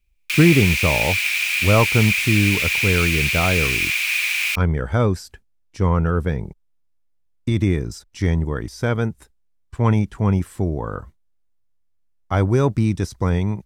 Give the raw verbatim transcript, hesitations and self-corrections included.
Greetings all. Welcome to Aquarian Diaries. I'm your host, John Irving. It is January seventh, twenty twenty-four. I will be displaying